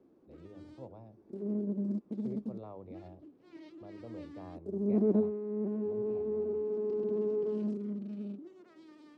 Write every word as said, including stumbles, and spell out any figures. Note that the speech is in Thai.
ในเรื่องเขาบอกว่าชีวิตคนเราเนี่ยฮะมันก็เหมือนการแกะสลักน้ำแข็ง